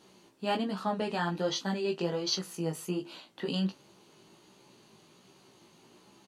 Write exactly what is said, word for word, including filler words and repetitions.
یعنی میخوام بگم داشتن یه گرایش سیاسی تو این